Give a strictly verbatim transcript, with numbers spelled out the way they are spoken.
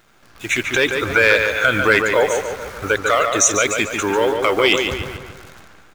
If you take the handbrake off, the car is likely to roll away.